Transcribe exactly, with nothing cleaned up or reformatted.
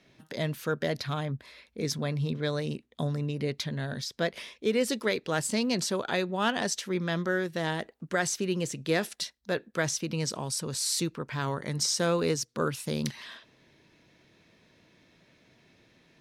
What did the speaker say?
And for bedtime is when he really only needed to nurse. But it is a great blessing. And so I want us to remember that breastfeeding is a gift, but breastfeeding is also a superpower, and so is birthing.